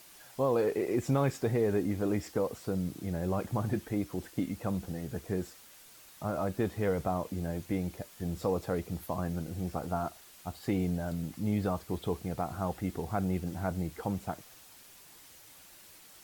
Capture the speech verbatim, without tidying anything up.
Well, it, it's nice to hear that you've at least got some, you know, like-minded people to keep you company, because I, I did hear about, you know, being kept in solitary confinement and things like that. I've seen um, news articles talking about how people hadn't even had any contact